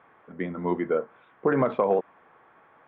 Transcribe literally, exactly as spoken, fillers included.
being the movie, the pretty much the whole